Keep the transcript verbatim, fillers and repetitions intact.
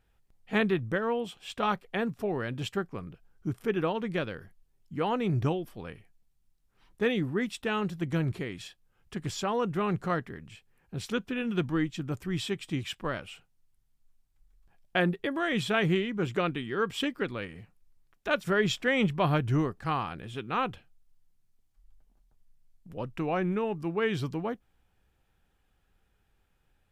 handed barrels, stock, and fore-end to Strickland, who fitted all together, yawning dolefully. Then he reached down to the gun case, took a solid drawn cartridge, and slipped it into the breech of the three sixty Express. "And Imray Sahib has gone to Europe secretly. That's very strange, Bahadur Khan, is it not?" "What do I know of the ways of the white